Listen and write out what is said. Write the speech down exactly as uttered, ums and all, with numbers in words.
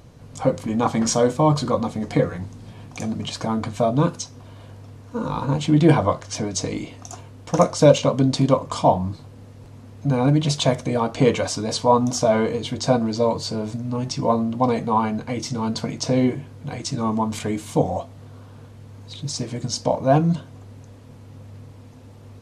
Hopefully nothing so far, because we've got nothing appearing. Again, let me just go and confirm that. Ah, and actually we do have activity. product search dot ubuntu dot com. Now let me just check the I P address of this one. So it's returned results of ninety-one dot one eighty-nine dot eighty-nine dot twenty-two and eighty-nine dot one thirty-four. Let's just see if we can spot them.